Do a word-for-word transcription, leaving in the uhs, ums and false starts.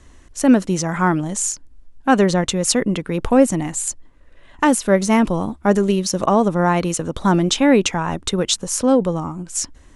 Some of these are harmless, others are to a certain degree poisonous, as for example are the leaves of all the varieties of the plum and cherry tribe to which the sloe belongs.